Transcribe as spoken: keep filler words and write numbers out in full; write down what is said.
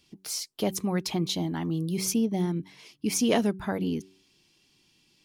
gets more attention. I mean, you see them, you see other parties